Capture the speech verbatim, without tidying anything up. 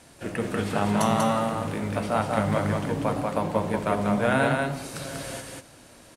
duduk bersama lintas agama gitu, para tokoh kita undang